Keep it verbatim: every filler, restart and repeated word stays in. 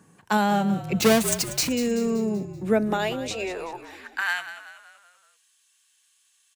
Um, just to remind you, um,